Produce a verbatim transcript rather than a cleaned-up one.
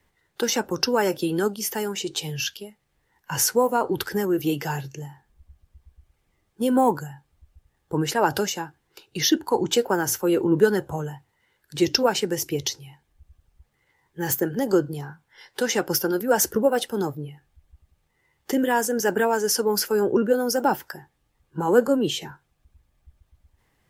Tosia poczuła, jak jej nogi stają się ciężkie, a słowa utknęły w jej gardle. Nie mogę, pomyślała Tosia i szybko uciekła na swoje ulubione pole, gdzie czuła się bezpiecznie. Następnego dnia Tosia postanowiła spróbować ponownie. Tym razem zabrała ze sobą swoją ulubioną zabawkę, małego misia.